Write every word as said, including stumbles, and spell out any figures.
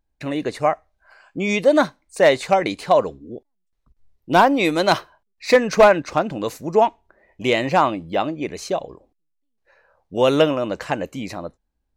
成了一个圈，女的呢在圈里跳着舞，男女们呢身穿传统的服装，脸上洋溢着笑容。我愣愣地看着地上的